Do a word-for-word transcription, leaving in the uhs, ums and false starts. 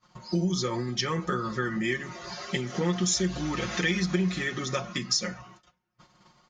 Usa um jumper vermelho enquanto segura três brinquedos da Pixar.